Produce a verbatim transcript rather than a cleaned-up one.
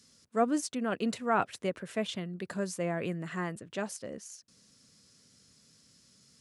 Robbers do not interrupt their profession because they are in the hands of justice.